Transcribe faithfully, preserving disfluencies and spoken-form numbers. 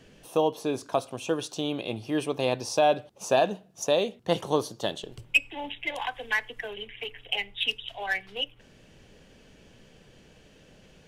Philips's customer service team, and here's what they had to said. Said? Say? Pay close attention. It will still automatically fix and chips or nick